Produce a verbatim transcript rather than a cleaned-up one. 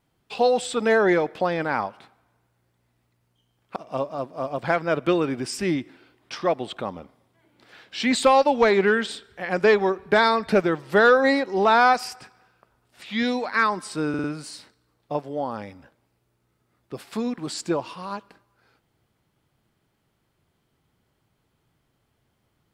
whole scenario playing out of, of, of having that ability to see trouble's coming. She saw the waiters, and they were down to their very last few ounces of wine. The food was still hot.